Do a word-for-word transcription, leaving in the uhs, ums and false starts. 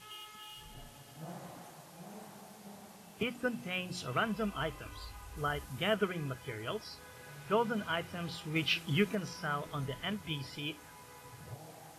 It contains random items like gathering materials, golden items which you can sell on the N P C,